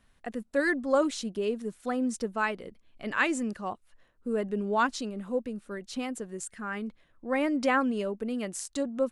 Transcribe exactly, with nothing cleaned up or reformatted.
At the third blow she gave, the flames divided, and Eisenkopf, who had been watching and hoping for a chance of this kind, ran down the opening and stood before